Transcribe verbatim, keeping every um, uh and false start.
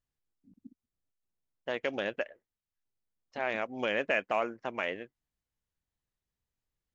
ใช่ก็เหมือนตั้งแต่ใช่ครับเหมือนตั้งแต่ตอนสมัย